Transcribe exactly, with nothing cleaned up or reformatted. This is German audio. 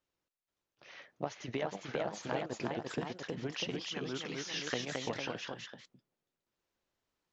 Was die Werbung für Arzneimittel betrifft, wünsche ich mir möglichst strenge Vorschriften.